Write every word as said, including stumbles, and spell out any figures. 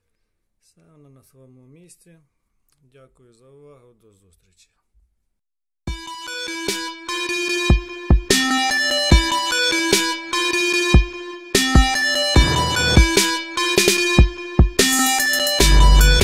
Все воно на своєму місці. Дякую за увагу, до зустрічі.